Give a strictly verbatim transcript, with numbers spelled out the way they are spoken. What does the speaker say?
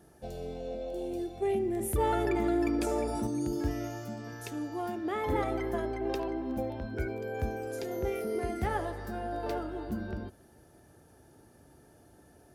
You bring the sun out to warm my life up, to make my love grow.